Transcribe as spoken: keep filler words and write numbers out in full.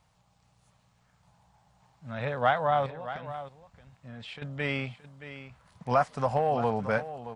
And I hit it right where I was looking, right where I was looking. And it should be, should be left of the hole a little bit.